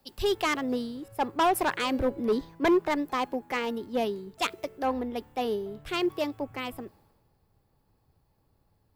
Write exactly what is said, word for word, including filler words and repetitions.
วิธีการนี้สมบูรณ์สระแอมรูปนี้มันตำตายปูกายนี่ใหญ่จะตึกดงมันเล็กเตะแถมเตียงปูกายส